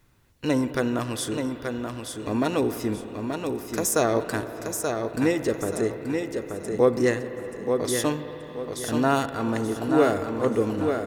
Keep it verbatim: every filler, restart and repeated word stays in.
na nyimpa na hoso na nyimpa na hoso mama na ofim mama na ofim kasa oka kasa oka ne japade ne japade obia obia osom na amanyeku a odom na